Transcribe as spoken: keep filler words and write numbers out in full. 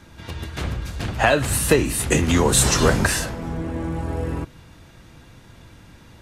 Have faith in your strength.